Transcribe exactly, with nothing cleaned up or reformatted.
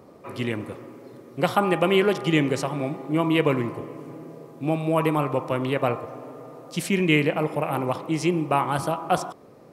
giléem ga nga xam ne ba muy loj giléem ga sax moom ñoom yebaluñ ko moom moo demal boppam yebal ko ci firndeeli alquran wax isin baasa as